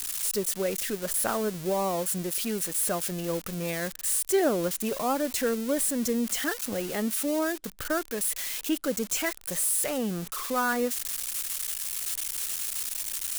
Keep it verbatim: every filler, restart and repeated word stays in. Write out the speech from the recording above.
its way through the solid walls and diffuse itself in the open air. Still, if the auditor listened intently and for the purpose, he could detect the same cry of